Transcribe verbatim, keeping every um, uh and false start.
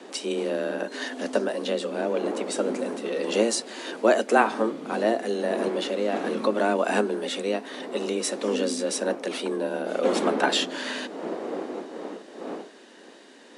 التي تم إنجازها والتي بصدد الإنجاز، وإطلاعهم على المشاريع الكبرى وأهم المشاريع اللي ستنجز سنة ألفين وثمانية عشر.